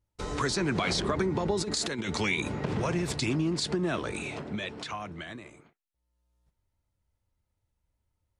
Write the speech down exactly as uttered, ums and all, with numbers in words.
Presented by Scrubbing Bubbles Extend-A-Clean. What if Damian Spinelli met Todd Manning?